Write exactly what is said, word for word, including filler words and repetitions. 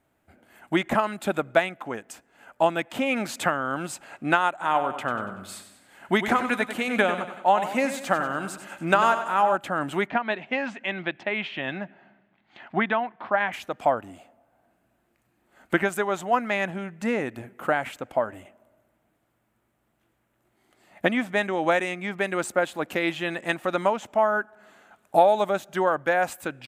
We come to the banquet on the King's terms, not our terms. We come to the kingdom on His terms, not our terms. We come at His invitation. We don't crash the party. Because there was one man who did crash the party. And you've been to a wedding, you've been to a special occasion, and for the most part, all of us do our best to